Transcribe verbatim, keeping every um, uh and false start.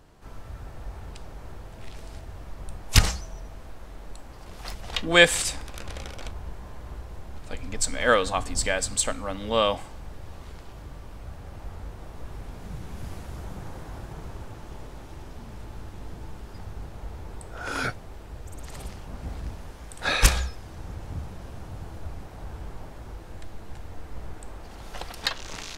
Whiffed. If I can get some arrows off these guys, I'm starting to run low.